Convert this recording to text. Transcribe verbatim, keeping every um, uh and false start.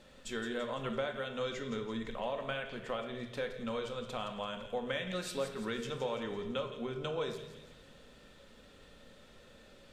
Here you have under background noise removal, you can automatically try to detect noise on the timeline or manually select a region of audio with, no, with noise